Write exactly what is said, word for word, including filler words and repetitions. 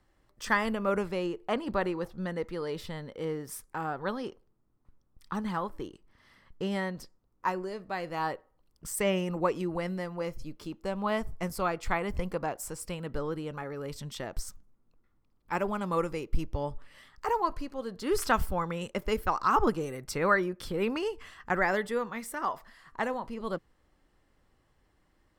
trying to motivate anybody with manipulation is uh, really unhealthy. And I live by that saying, what you win them with, you keep them with. And so I try to think about sustainability in my relationships. I don't want to motivate people. I don't want people to do stuff for me if they feel obligated to. Are you kidding me? I'd rather do it myself. I don't want people to